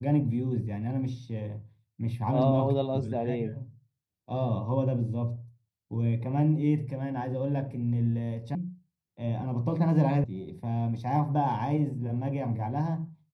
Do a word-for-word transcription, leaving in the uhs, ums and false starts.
اورجانيك فيوز، يعني انا مش مش عامل اه هو ده اللي ماركتنج قصدي ولا عليه. حاجه. اه هو ده بالظبط. وكمان ايه، كمان عايز اقول لك ان الشانل، آه انا بطلت انزل عليها دي، فمش عارف بقى، عايز لما اجي ارجع لها